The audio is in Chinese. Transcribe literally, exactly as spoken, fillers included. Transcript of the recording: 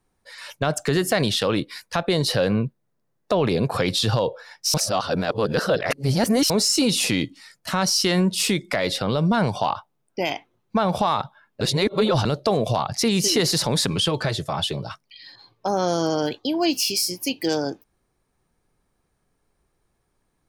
然后可是在你手里它变成豆莲葵之后，小很买过的后来从戏曲它先去改成了漫画，对，漫画那边有很多动画，这一切是从什么时候开始发生的、啊？呃，因为其实这个